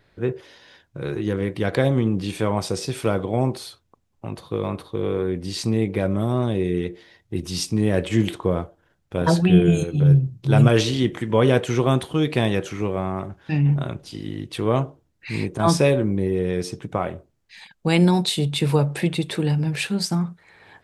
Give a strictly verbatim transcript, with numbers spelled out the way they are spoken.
Euh, Il y avait, il y a quand même une différence assez flagrante entre, entre Disney gamin et, et Disney adulte, quoi. Ah Parce oui, que bah, la oui. magie est plus... Bon, il y a toujours un truc, hein, il y a toujours un, un petit, tu vois, une Non, étincelle, mais c'est plus pareil. ouais, non, tu, tu vois plus du tout la même chose, hein.